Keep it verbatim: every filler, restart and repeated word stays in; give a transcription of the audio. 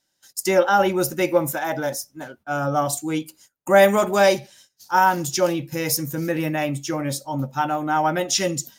Steel Alley was the big one for Edlet uh, last week. Graham Rodway and Johnny Pearson, familiar names, join us on the panel. Now, I mentioned